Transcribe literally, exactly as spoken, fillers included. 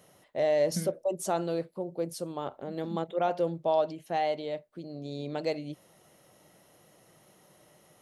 Eh, sto Mm. pensando che comunque, insomma, ne ho maturate un po' di ferie, quindi magari di